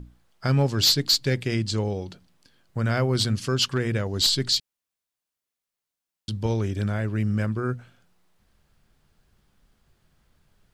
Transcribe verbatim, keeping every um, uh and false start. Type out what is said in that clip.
I'm over six decades old. When I was in first grade, I was six years bullied, and I remember